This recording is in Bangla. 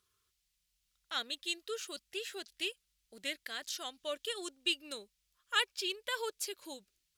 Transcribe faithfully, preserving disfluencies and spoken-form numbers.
আমি কিন্তু সত্যি সত্যি ওদের কাজ সম্পর্কে উদ্বিগ্ন আর চিন্তা হচ্ছে খুব।